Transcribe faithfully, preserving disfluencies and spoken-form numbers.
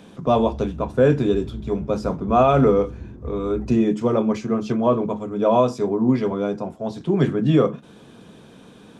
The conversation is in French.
Tu peux pas avoir ta vie parfaite, il y a des trucs qui vont me passer un peu mal. Euh, euh, t'es- tu vois, là, moi, je suis loin de chez moi, donc parfois je me dis, ah, c'est relou, j'aimerais bien être en France et tout, mais je me dis, euh,